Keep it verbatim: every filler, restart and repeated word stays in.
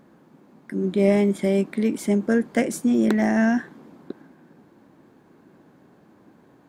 Kemudian saya klik sampel teksnya ialah